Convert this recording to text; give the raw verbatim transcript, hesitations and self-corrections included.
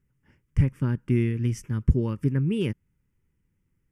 Tack för att du lyssnar på Vietnamese.